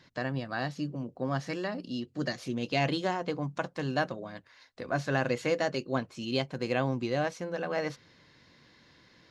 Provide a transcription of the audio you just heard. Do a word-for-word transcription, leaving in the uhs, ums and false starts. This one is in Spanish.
preguntar a mi mamá así como cómo hacerla y puta, si me queda rica te comparto el dato, weón. Te paso la receta, te, weón, si quería hasta te grabo un video haciendo la weá de...